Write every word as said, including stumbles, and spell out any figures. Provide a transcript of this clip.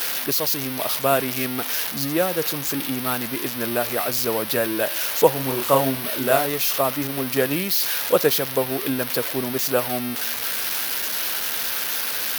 قصصهم وأخبارهم زيادة في الإيمان بإذن الله عز وجل، وهم القوم لا يشقى بهم الجليس، وتشبهوا إن لم تكونوا مثلهم.